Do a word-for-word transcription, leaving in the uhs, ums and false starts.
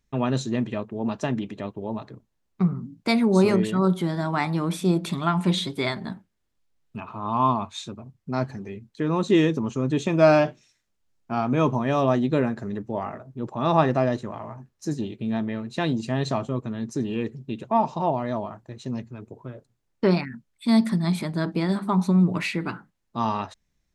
玩的时间比较多嘛，占比比较多嘛，对吧？嗯，但是我有时所以候觉得玩游戏挺浪费时间的。啊，是的，那肯定这个东西怎么说？就现在啊、没有朋友了，一个人可能就不玩了。有朋友的话，就大家一起玩玩。自己应该没有，像以前小时候可能自己也也就哦，好好玩要玩，但现在可能不会了对呀，现在可能选择别的放松模式吧。啊。